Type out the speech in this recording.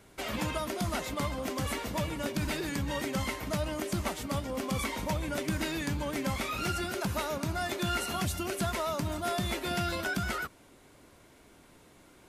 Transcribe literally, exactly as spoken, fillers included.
Budaq dalaşmaq olmaz, oyna gülüm oyna. Narıncı başmaq olmaz, oyna gülüm oyna. Üzünlə halın ay qız, hoşdur camalın ay qız.